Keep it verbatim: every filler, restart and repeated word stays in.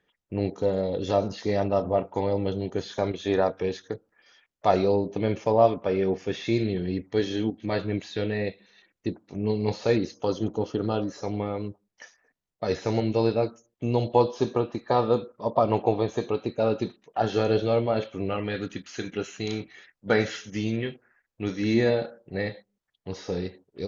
Nunca, já cheguei a andar de barco com ele, mas nunca chegámos a ir à pesca. Pá, ele também me falava, pá, é o fascínio, e depois o que mais me impressiona é, tipo, não, não sei, se podes-me confirmar, isso é uma, pá, isso é uma modalidade que não pode ser praticada, opá, não convém ser praticada, tipo, às horas normais, porque norma é do tipo sempre assim, bem cedinho, no dia, né? Não sei.